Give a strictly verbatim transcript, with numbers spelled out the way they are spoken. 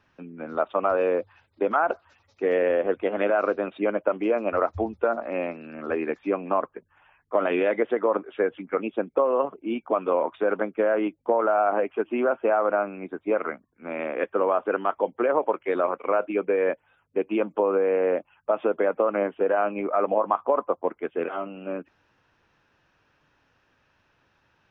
en, en la zona de, de mar, que es el que genera retenciones también en horas punta en la dirección norte, con la idea de que se, se sincronicen todos y cuando observen que hay colas excesivas se abran y se cierren. Eh, esto lo va a hacer más complejo porque los ratios de, de tiempo de paso de peatones serán a lo mejor más cortos porque serán